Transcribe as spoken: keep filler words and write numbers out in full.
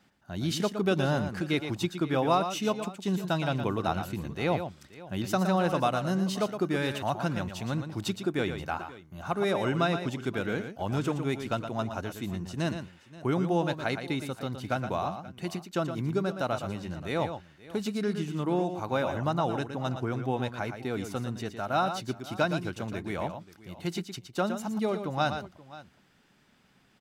이 실업급여는 크게 구직급여와 취업촉진수당이라는 걸로 나눌 수 있는데요. 일상생활에서 말하는 실업급여의 정확한 명칭은 구직급여입니다. 하루에 얼마의 구직급여를 어느 정도의 기간 동안 받을 수 있는지는 고용보험에 가입돼 있었던 기간과 퇴직 전 임금에 따라 정해지는데요. 퇴직일을 기준으로 과거에 얼마나 오랫동안 고용보험에 가입되어 있었는지에 따라 지급 기간이 결정되고요. 퇴직 직전 삼 개월 동안